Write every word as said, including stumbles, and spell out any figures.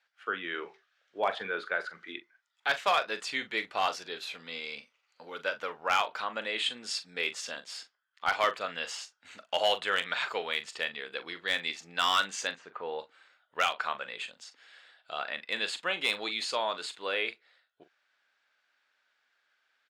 for you watching those guys compete? I thought the two big positives for me were that the route combinations made sense. I harped on this all during McElwain's tenure, that we ran these nonsensical route combinations. Uh, and in the spring game, what you saw on display